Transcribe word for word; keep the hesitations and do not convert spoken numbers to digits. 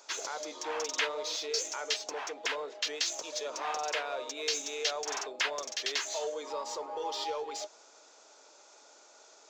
I be doing young shit, I been smoking blunts, bitch. Eat your heart out, yeah, yeah, always the one, bitch. Always on some bullshit, always